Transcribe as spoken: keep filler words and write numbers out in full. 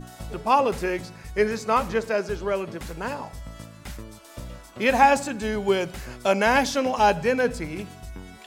to politics, and it's not just as it's relative to now. It has to do with a national identity